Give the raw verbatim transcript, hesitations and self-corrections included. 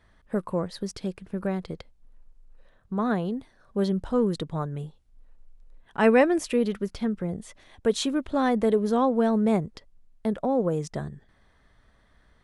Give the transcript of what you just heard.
Her course was taken for granted. Mine was imposed upon me. I remonstrated with Temperance, but she replied that it was all well meant, and always done.